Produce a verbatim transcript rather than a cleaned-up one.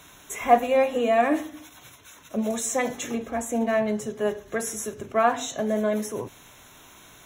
It's heavier here and more centrally pressing down into the bristles of the brush, and then I'm sort of